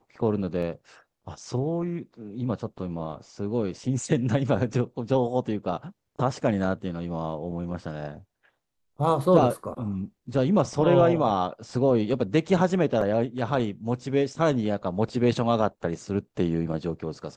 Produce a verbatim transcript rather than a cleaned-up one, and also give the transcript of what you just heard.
聞こえるので、あ、そういう、今ちょっと今、すごい新鮮な今、情情報というか、確かになっていうのは今思いましたね。ああ、そうでじゃあ、すか。うん、じゃあ今、それがあ今、すごい、やっぱでき始めたらや、やはりモチベ、さらにやかモチベーションが上がったりするっていう今状況ですか？